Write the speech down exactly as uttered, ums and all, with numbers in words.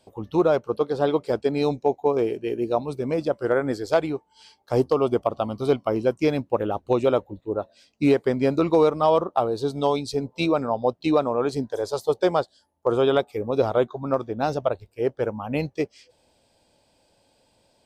Cultura, de pronto que es algo que ha tenido un poco de, de, digamos, de mella, pero era necesario. Casi todos los departamentos del país la tienen por el apoyo a la cultura. Y dependiendo del gobernador, a veces no incentivan, no motivan, no les interesa estos temas. Por eso ya la queremos dejar ahí como una ordenanza para que quede permanente.